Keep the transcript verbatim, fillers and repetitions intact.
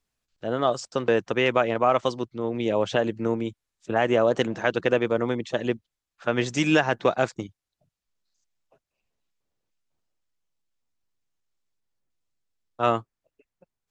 لان انا اصلا بالطبيعي بقى يعني بعرف اظبط نومي او اشقلب نومي في العادي. اوقات الامتحانات وكده بيبقى نومي متشقلب، فمش دي اللي هتوقفني. اه.